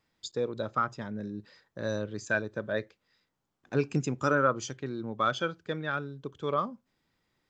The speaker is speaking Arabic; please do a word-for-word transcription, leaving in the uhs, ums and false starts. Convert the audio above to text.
ودافعتي عن الرسالة تبعك، هل كنتي مقررة بشكل مباشر تكملي على الدكتوراه؟